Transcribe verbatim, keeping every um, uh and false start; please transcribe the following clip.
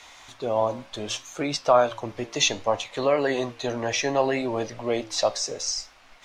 He moved on to freestyle competition, particularly internationally, with great success.